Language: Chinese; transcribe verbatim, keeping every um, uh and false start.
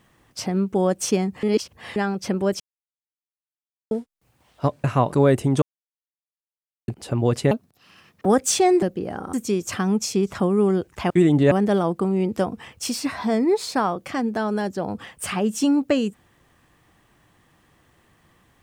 陈柏谦，让陈柏谦。好好，各位听众，陈柏谦。柏谦特别啊，自己长期投入台湾的劳工运动，其实很少看到那种财经背